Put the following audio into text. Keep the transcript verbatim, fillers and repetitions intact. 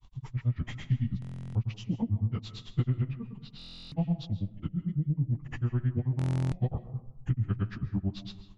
Also, it would carry one of our architecture